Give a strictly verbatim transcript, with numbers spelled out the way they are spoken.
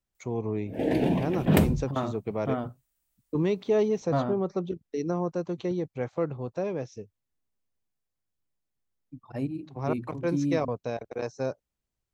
चोर हुई, है ना, इन सब हाँ चीजों के बारे में। हाँ तुम्हें क्या ये सच में, हाँ। मतलब जब लेना होता है तो क्या ये प्रेफर्ड होता है वैसे? भाई तुम्हारा देखो कि प्रेफरेंस क्या होता है अगर ऐसा